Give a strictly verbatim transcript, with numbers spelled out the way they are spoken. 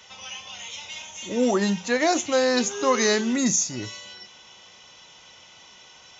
у интересная история мисси